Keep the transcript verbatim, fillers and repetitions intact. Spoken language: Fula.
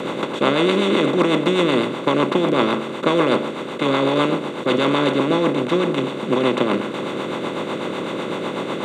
so a yeehi e gure diine kono Touba Kaolack Tivaouane ko jamaji mawɗi joɗɗi goni toon